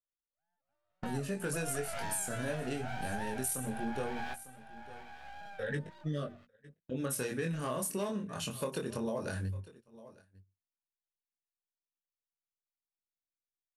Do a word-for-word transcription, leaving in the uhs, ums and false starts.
هي فكرة زي الزفت، بس هنعمل ايه يعني، هي لسه موجودة وتقريبا هم هم سايبينها اصلا عشان خاطر يطلعوا الاهلي.